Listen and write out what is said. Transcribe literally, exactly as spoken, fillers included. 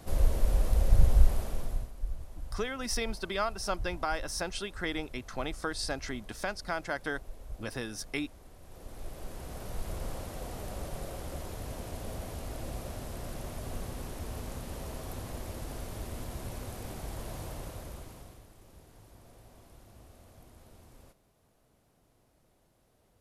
Clearly seems to be onto something by essentially creating a twenty-first century defense contractor with his eight...